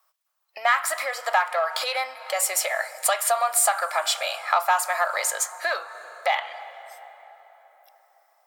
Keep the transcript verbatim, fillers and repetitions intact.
Max appears at the back door. Caden, guess who's here? It's like someone sucker punched me. How fast my heart races. Who? Ben.